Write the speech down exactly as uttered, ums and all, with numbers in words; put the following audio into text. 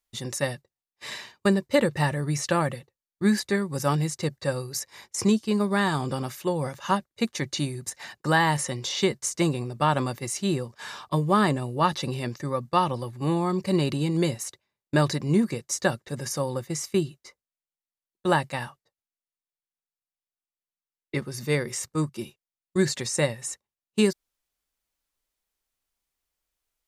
set. When the pitter-patter restarted, Rooster was on his tiptoes, sneaking around on a floor of hot picture tubes, glass and shit stinging the bottom of his heel, a wino watching him through a bottle of warm Canadian mist, melted nougat stuck to the sole of his feet. Blackout. It was very spooky, Rooster says. He is